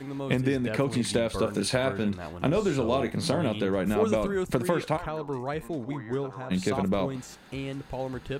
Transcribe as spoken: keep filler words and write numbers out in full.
and then the coaching staff stuff that's happened. I know there's a lot of concern out there right now about, for the first time, caliber rifle, we will have soft points and polymer tips.